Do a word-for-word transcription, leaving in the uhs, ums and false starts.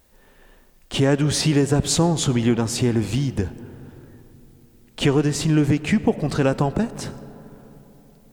qui adoucit les absences au milieu d'un ciel vide, qui redessine le vécu pour contrer la tempête,